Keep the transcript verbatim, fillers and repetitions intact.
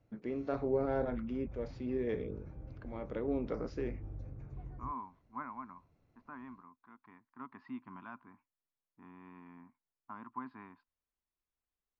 Me pinta jugar alguito así de, como de preguntas, así. Oh, bueno, bueno, está bien, bro. Creo que, creo que sí, que me late. Eh, a ver, pues, es,